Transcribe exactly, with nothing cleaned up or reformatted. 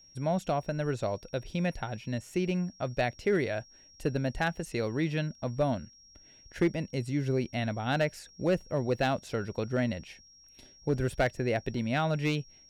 is most often the result of hematogenous seeding of bacteria to the metaphyseal region of bone. Treatment is usually antibiotics with or without surgical drainage. With respect to the epidemiology,